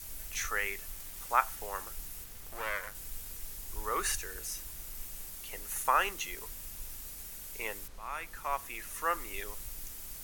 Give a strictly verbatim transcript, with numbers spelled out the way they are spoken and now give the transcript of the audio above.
trade platform where roasters can find you and buy coffee from you